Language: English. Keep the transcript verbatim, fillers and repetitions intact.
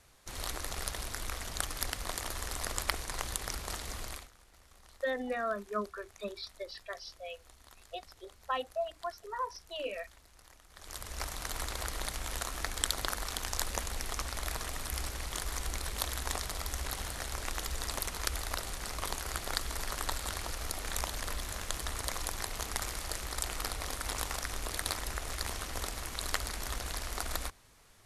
Vanilla yogurt tastes disgusting. Its eat-by date was last year.